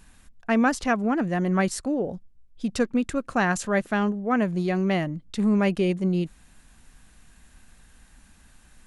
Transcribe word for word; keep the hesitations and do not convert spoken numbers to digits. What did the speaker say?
I must have one of them in my school. He took me to a class where I found one of the young men, to whom I gave the need.